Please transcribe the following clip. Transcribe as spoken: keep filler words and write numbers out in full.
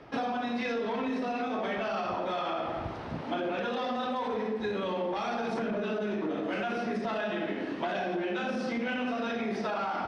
సంబంధించి లోన్ ఇస్తారని బయట ఒక మరి ప్రజల్లో అందరిలో బాగా తెలిసిన ప్రజలందరికీ కూడా వెండర్స్ ఇస్తారని చెప్పి మరి వెండర్స్ స్ట్రీట్ వెండర్స్ అందరికీ ఇస్తారా?